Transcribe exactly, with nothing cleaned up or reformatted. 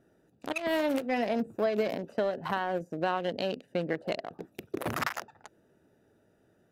And we're going to inflate it until it has about an eight finger tail.